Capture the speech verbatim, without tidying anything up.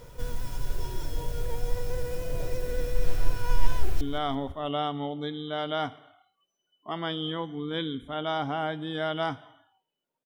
الله فلا مضل له ومن يضلل فلا هادي له